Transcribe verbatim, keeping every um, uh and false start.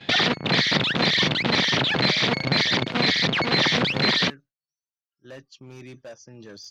Let's merry passengers.